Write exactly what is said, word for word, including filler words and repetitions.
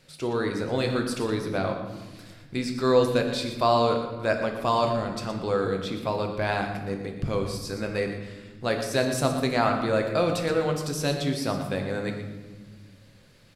stories, and only heard stories about these girls that she followed, that like followed her on Tumblr, and she followed back, and they'd make posts, and then they'd like send something out and be like, oh, Taylor wants to send you something, and then they